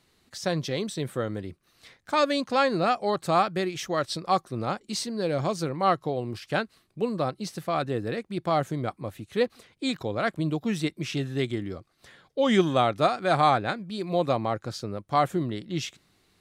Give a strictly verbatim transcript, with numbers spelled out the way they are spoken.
Saint James Infirmary. Calvin Klein'la ortağı Barry Schwartz'ın aklına isimleri hazır marka olmuşken bundan istifade ederek bir parfüm yapma fikri ilk olarak bin dokuz yüz yetmiş yedide geliyor. O yıllarda ve halen bir moda markasını parfümle ilişki